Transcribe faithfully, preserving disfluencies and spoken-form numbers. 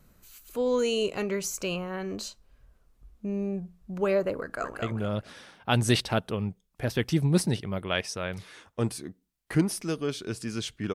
fully understand where they were going. Eigene Ansicht hat und Perspektiven müssen nicht immer gleich sein. Und künstlerisch ist dieses Spiel